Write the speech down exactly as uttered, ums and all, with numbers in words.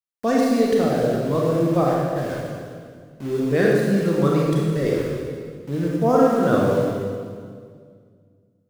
Spicy attire, mother and back, you advance me the money to pay. In a quarter of an hour,